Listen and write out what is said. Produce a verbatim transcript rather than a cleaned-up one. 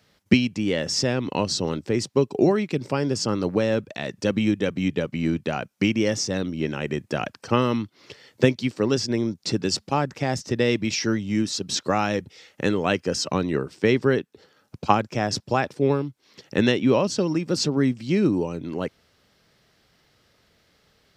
B D S M, also on Facebook, or you can find us on the web at w w w dot b d s m united dot com. Thank you for listening to this podcast today. Be sure you subscribe and like us on your favorite podcast platform, and that you also leave us a review on like